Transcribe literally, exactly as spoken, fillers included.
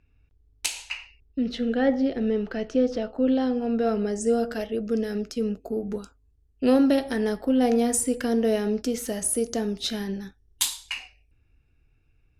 Mchungaji amemkatia chakula ng'ombe wa maziwa karibu na mti mkubwa. Ng'ombe anakula nyasi kando ya mti saa sita mchana.